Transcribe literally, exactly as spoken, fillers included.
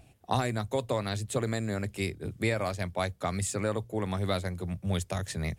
aina kotona. Ja sitten se oli mennyt jonnekin vieraaseen paikkaan, missä oli ollut kuulemma hyvä sänky muistaakseni